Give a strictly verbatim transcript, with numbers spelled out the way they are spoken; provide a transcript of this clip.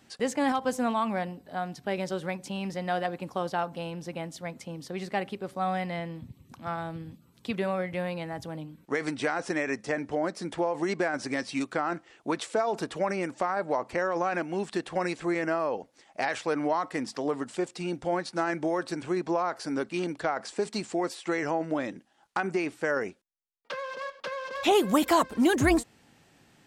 This is going to help us in the long run um, to play against those ranked teams and know that we can close out games against ranked teams. So we just got to keep it flowing and um, keep doing what we're doing, and that's winning. Raven Johnson added ten points and twelve rebounds against UConn, which fell to twenty and five, while Carolina moved to twenty-three and oh. Ashlyn Watkins delivered fifteen points, nine boards, and three blocks in the Gamecocks' fifty-fourth straight home win. I'm Dave Ferry. Hey, wake up. New drinks.